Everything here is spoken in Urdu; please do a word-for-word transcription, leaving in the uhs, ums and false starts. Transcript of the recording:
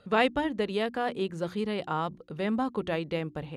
وائپار دریا کا ایک ذخیرہ آب ویمباکوٹائی ڈیم پر ہے۔